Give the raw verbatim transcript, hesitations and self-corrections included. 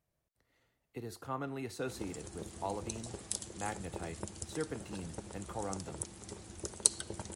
It is commonly associated with olivine, magnetite, serpentine, and corundum.